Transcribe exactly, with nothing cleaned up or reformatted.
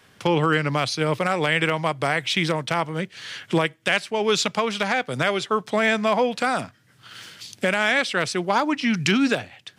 pull her into myself, and I landed on my back. She's on top of me. Like, that's what was supposed to happen. That was her plan the whole time. And I asked her, I said, why would you do that?